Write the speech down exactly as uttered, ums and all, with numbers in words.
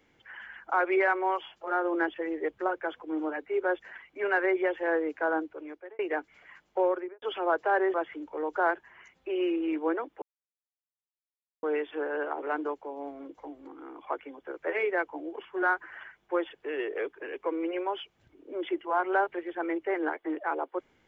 Habíamos elaborado una serie de placas conmemorativas y una de ellas era dedicada a Antonio Pereira. Por diversos avatares va sin colocar y bueno, pues, pues eh, hablando con, con Joaquín Otero Pereira, con Úrsula, pues eh, convinimos situarla precisamente en la, en, a la